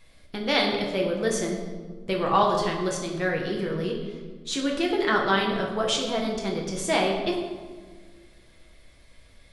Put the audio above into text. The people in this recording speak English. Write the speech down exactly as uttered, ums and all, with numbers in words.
And then, if they would listen, they were all the time listening very eagerly, she would give an outline of what she had intended to say if